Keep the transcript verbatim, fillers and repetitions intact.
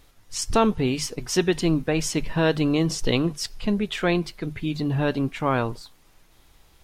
Stumpies exhibiting basic herding instincts can be trained to compete in herding trials.